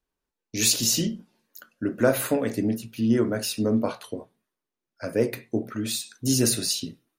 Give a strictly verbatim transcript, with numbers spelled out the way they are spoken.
Jusqu'ici, le plafond était multiplié au maximum par trois, avec, au plus, dix associés.